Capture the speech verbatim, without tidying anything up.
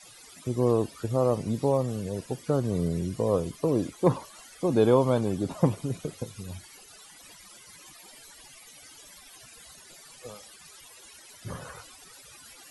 이거 그 사람 이번에 뽑자니 이거 또 또 또 내려오면은 이게 다 문제거든요.